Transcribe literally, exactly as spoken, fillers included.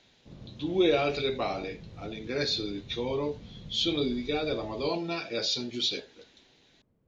Due altre pale, all'ingresso del coro, sono dedicate alla Madonna e a San Giuseppe.